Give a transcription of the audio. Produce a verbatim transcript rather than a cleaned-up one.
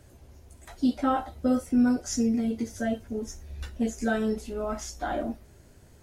He taught both monks and lay disciples his lion's roar style.